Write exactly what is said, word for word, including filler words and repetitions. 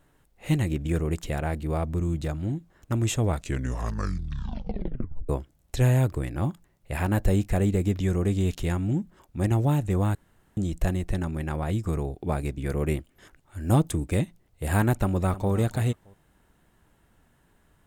Hena gĩthiũrũrĩ kĩa rangi wa blue njamu na mũico wakĩo nĩ ũhanaine. Triangle ĩno ĩhana ta ĩikarĩire gĩthiũrũrĩ gĩkĩamu, mwena wa thĩ wa nyitanĩte na mwena wa igũrũ wa gĩthiũrũrĩ. No tuge ĩhana ta mũthako ũrĩa kahĩ